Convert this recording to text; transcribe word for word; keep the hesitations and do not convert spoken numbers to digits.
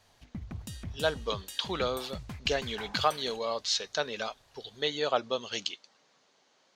L'album True Love gagne le Grammy Award cette année-là pour meilleur album reggae.